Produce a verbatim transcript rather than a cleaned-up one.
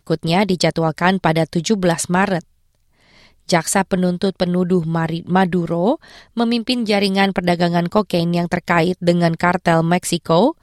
berikutnya dijadwalkan pada tujuh belas Maret. Jaksa penuntut penuduh Maduro memimpin jaringan perdagangan kokain yang terkait dengan kartel Meksiko